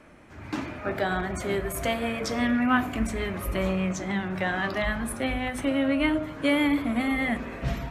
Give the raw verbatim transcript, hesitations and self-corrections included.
We're going to the stage and we're walking to the stage and we're going down the stairs. Here we go, yeah.